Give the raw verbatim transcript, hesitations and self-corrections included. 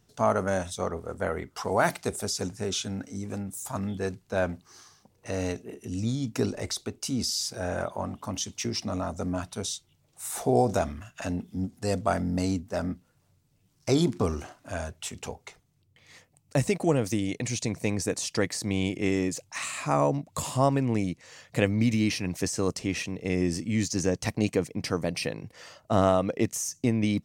part of a sort of a very proactive facilitation, even funded um, uh, legal expertise uh, on constitutional and other matters for them, and thereby made them able uh, to talk. I think one of the interesting things that strikes me is how commonly kind of mediation and facilitation is used as a technique of intervention. Um, it's in the